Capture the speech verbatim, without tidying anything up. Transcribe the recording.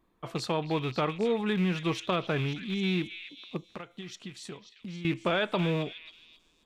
свободы торговли между штатами и вот практически все. И поэтому